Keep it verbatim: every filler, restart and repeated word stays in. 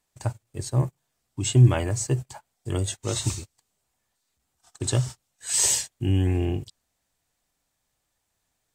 세타. 그래서 구십 마이너스 세타. 이런 식으로 하시면 되겠다. 그죠? 음,